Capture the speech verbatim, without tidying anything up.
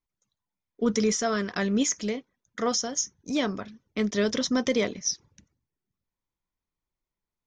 Utilizaban almizcle, rosas y ámbar, entre otros materiales.